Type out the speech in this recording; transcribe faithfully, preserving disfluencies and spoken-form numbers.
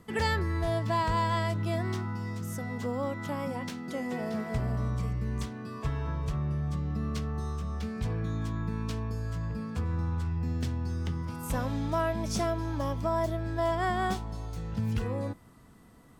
Glömmer vägen som går till hjärtat ditt. Sommaren kommer varme fjord.